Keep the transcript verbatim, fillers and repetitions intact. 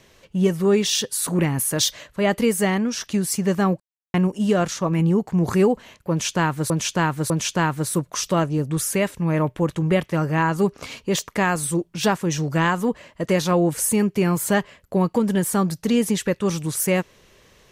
e a dois seguranças. Foi há três anos que o cidadão Ihor Shomeniuk morreu quando estava, quando, estava, quando estava sob custódia do C E F no aeroporto Humberto Delgado. Este caso já foi julgado, até já houve sentença com a condenação de três inspectores do C E F